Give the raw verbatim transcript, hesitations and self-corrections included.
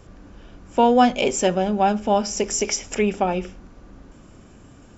four one eight seven one four six six three five